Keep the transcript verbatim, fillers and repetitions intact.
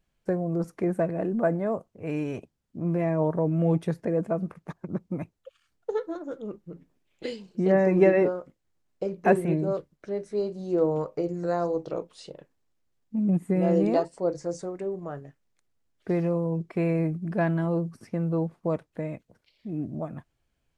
segundos que salga del baño, eh, me ahorro mucho teletransportándome. El Ya, ya de, público, el así, público prefirió en la otra opción, ¿en la de la serio? fuerza sobrehumana. Pero que gana siendo fuerte. mm, Bueno.